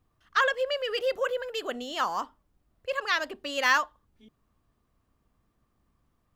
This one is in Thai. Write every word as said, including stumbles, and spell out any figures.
เอาแล้วพี่ไม่มีวิธีพูดที่มันดีกว่านี้หรอพี่ทำงานมากี่ปีแล้ว